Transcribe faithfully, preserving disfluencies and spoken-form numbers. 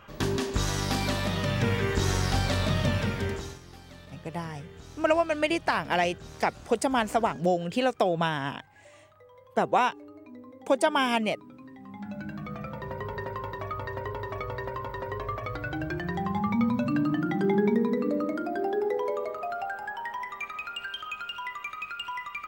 ก็ได้มันแล้วว่ามันไม่ได้ต่างอะไรกับพจมานสว่างวงที่เราโตมาแบบว่าพจมานเนี่ย